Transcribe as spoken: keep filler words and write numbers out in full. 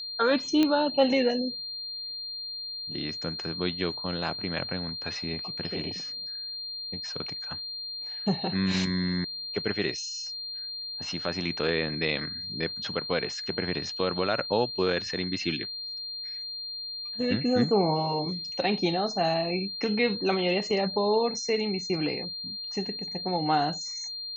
A ver si va, dale, dale. Listo, entonces voy yo con la primera pregunta, así de qué Ok. prefieres, exótica. Mm, ¿qué prefieres? Así facilito de, de, de superpoderes. ¿Qué prefieres? ¿Poder volar o poder ser invisible? Creo ¿Mm? que son ¿Mm? como tranquilos, o sea, creo que la mayoría sería por ser invisible. Siento que está como más.